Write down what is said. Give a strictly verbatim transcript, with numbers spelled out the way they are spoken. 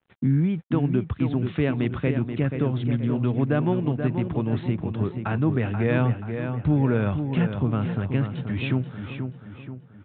Huit ans de prison ferme et près de quatorze millions d'euros d'amende ont été prononcés contre Hanno Berger pour leurs quatre-vingt-cinq institutions